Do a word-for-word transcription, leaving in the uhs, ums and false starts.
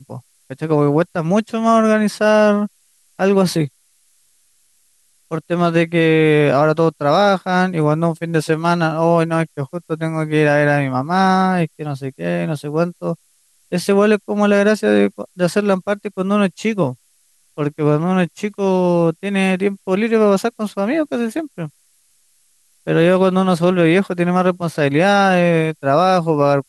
tiempo. ¿Cachai? Como que cuesta mucho más organizar algo así, por temas de que ahora todos trabajan y cuando un fin de semana, hoy no, es que justo tengo que ir a ver a mi mamá, es que no sé qué, no sé cuánto. Ese igual es como la gracia de, co- de hacerla en parte cuando uno es chico, porque cuando uno es chico tiene tiempo libre para pasar con sus amigos casi siempre. Pero ya cuando uno se vuelve viejo tiene más responsabilidades, trabajo, pagar